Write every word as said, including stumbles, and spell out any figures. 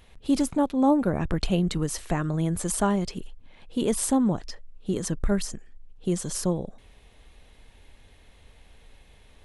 He does not longer appertain to his family and society. He is somewhat. He is a person. He is a soul.